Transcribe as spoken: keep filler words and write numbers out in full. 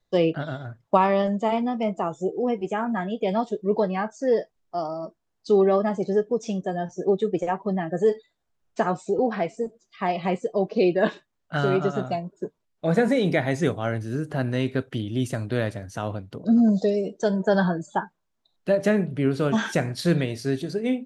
所以嗯嗯嗯，华人在那边找食物会比较难一点哦。就如果你要吃呃猪肉那些就是不清真的食物就比较困难，可是找食物还是还还是 OK 的，所以就是这嗯嗯嗯，样子。我相信应该还是有华人，只是他那个比例相对来讲少很多了。嗯，对，真真的很少但这样，比如说啊。想吃美食，就是因为